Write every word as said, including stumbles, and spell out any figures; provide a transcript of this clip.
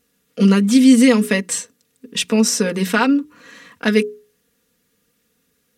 on a divisé en fait, je pense, les femmes avec